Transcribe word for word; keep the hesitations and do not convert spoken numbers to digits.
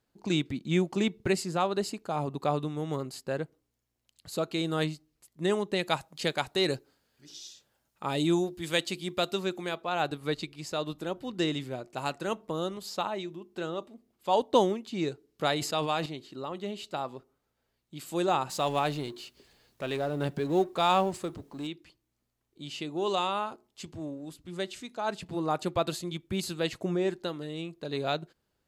clipe. E o clipe precisava desse carro, do carro do meu mano, entendeu? Só que aí nós nenhum tinha, tinha carteira. Vixe. Aí o Pivete aqui, pra tu ver como é a parada, o Pivete aqui saiu do trampo dele, viado. Tava trampando, saiu do trampo. Faltou um dia pra ir salvar a gente, lá onde a gente tava. E foi lá salvar a gente. Tá ligado? Nós pegou o carro, foi pro clipe. E chegou lá, tipo, os Pivetes ficaram. Tipo, lá tinha um patrocínio de pizza, os Pivetes comeram também, tá ligado?